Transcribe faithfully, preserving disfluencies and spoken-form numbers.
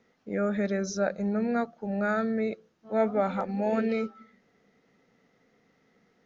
yohereza intumwa ku mwami w'abahamoni